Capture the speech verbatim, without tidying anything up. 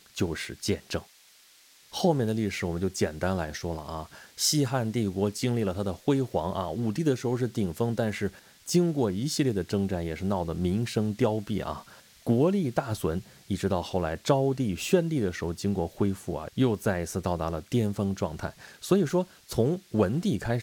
就是见证。后面的历史我们就简单来说了啊。西汉帝国经历了它的辉煌啊，武帝的时候是顶峰，但是经过一系列的征战，也是闹得民生凋敝啊，国力大损，一直到后来昭帝、宣帝的时候，经过恢复啊，又再一次到达了巅峰状态。所以说，从文帝开始